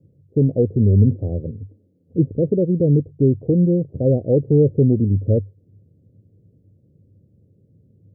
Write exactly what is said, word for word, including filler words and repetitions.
zum autonomen Fahren. Ich spreche darüber mit Dirk Kunde, freier Autor für Mobilität.